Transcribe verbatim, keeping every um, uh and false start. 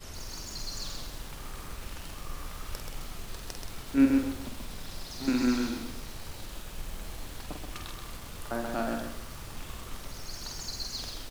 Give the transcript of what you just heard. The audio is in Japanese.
うんうんはいはい